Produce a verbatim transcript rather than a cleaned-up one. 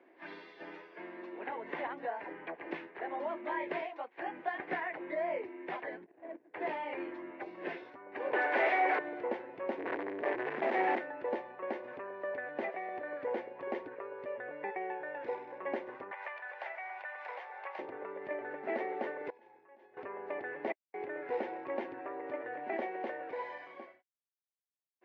When I was younger, never was my name, but since I started today, nothing's the same.